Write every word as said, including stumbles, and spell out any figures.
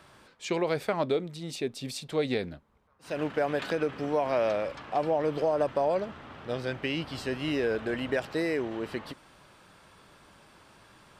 sur le référendum d'initiative citoyenne. Ça nous permettrait de pouvoir euh, avoir le droit à la parole dans un pays qui se dit euh, de liberté où effectivement